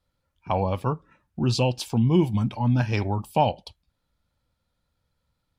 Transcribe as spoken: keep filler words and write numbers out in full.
however, results from movement on the Hayward Fault.